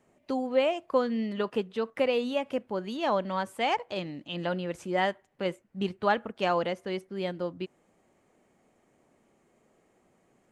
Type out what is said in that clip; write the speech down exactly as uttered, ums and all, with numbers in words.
tuve con lo que yo creía que podía o no hacer en, en la universidad, pues virtual, porque ahora estoy estudiando